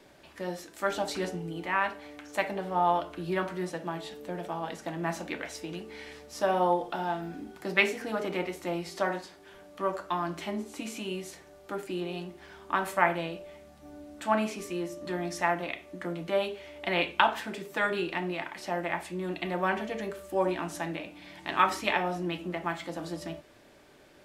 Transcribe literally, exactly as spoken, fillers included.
Because first off, she doesn't need that. Second of all, you don't produce that much. Third of all, it's going to mess up your breastfeeding. So, um, because basically what they did is they started Brooke on ten C C's per feeding on Friday, twenty C C's during Saturday during the day, and they upped her to thirty on the Saturday afternoon, and they wanted her to drink forty on Sunday. And obviously I wasn't making that much because I was just making